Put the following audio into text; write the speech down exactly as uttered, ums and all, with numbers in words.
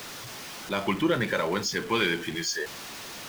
La cultura nicaragüense puede definirse